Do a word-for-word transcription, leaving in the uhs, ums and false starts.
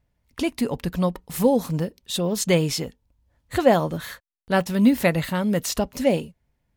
klikt u op de knop Volgende zoals deze. Geweldig! Laten we nu verder gaan met stap twee.